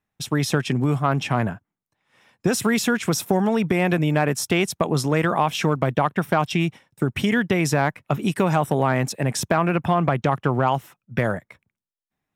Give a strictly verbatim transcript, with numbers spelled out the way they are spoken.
research in Wuhan, China. This research was formerly banned in the United States, but was later offshored by Doctor Fauci through Peter Daszak of EcoHealth Alliance and expounded upon by Doctor Ralph Baric.